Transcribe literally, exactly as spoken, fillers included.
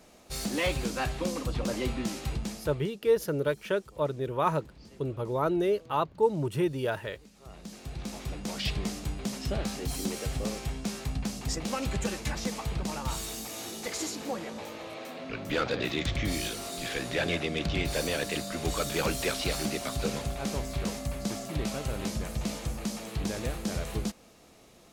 सभी के संरक्षक और निर्वाहक उन भगवान ने आपको मुझे दिया है। Note bien ta des excuses. Tu fais le dernier des métiers et ta mère était le plus beau cas de vérole tertiaire du département. Attention, ceci n'est pas un exercice. Une alerte à la police.